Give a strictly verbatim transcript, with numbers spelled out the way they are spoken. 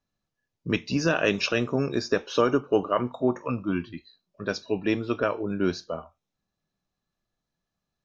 Mit dieser Einschränkung ist der Pseudo-Programmcode ungültig und das Problem sogar unlösbar.